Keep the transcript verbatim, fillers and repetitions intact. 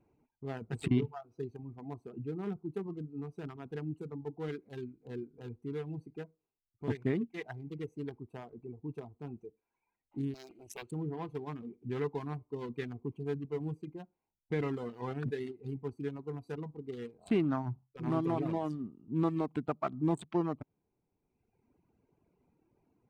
Bueno, Peso Sí, Pluma se hizo muy famoso. Yo no lo escucho porque, no sé, no me atrae mucho tampoco el, el, el, el estilo de música, pero hay gente ok. que, hay gente que sí lo escucha, que lo escucha bastante. Y, y se ha hecho muy famoso. Bueno, yo lo conozco, que no escucha ese tipo de música, pero lo, obviamente es imposible no conocerlo porque ah, Sí, no, suena no, en todos no, no, lados. no, no te tapa, no se puede notar.